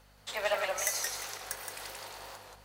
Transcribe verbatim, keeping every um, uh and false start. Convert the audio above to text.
Give it a minute.